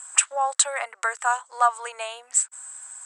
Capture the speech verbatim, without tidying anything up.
Walter and Bertha, lovely names.